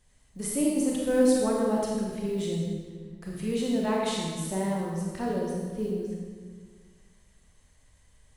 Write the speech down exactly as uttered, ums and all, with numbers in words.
The scene is at first one of utter confusion, confusion of actions, sounds, colours and things.